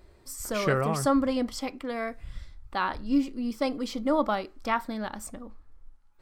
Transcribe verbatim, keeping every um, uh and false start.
So sure if there's are. somebody in particular that you you think we should know about, definitely let us know.